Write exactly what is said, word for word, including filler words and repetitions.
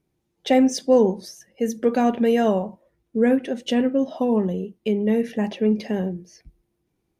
James Wolfe, his brigade-major, wrote of General Hawley in no flattering terms.